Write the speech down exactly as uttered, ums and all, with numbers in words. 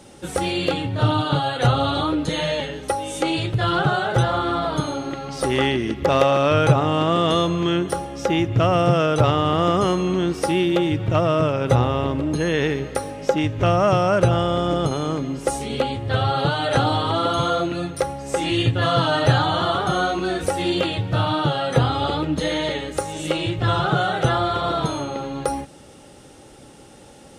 Sitaram Jai Sitaram. Sitaram Sitaram Sitaram Jai Sitaram. Sitaram Sitaram Sitaram Jai Sitaram.